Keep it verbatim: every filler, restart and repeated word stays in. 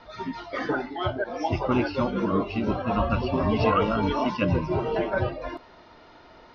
Ces collections font l'objet de présentations au Nigeria ainsi qu'à New York.